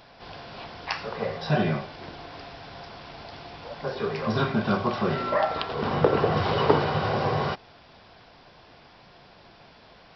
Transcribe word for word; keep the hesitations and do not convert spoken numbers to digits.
Serio. Zróbmy to po twojemu.